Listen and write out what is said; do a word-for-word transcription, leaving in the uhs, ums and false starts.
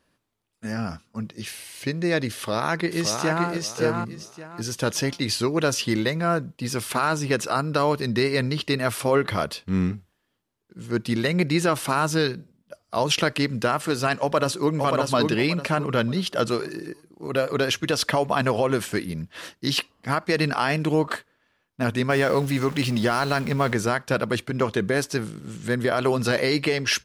Ja, und ich finde ja, die Frage ist Frage ja, ist, ja, ähm, ist ja, ist es tatsächlich so, dass je länger diese Phase jetzt andauert, in der er nicht den Erfolg hat, mhm. wird die Länge dieser Phase ausschlaggebend dafür sein, ob er das irgendwann nochmal drehen kann oder nicht? Also, oder, oder spielt das kaum eine Rolle für ihn? Ich habe ja den Eindruck, nachdem er ja irgendwie wirklich ein Jahr lang immer gesagt hat, aber ich bin doch der Beste, wenn wir alle unser A-Game spielen,